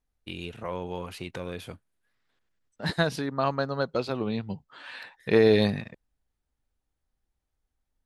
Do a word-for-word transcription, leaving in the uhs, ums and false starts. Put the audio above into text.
y robos y todo eso. Así más o menos me pasa lo mismo. Eh,